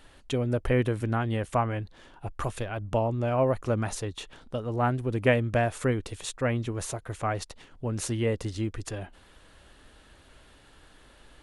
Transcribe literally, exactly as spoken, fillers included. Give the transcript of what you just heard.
During the period of the nine-year famine, a prophet had borne the oracular message that the land would again bear fruit if a stranger was sacrificed once a year to Jupiter.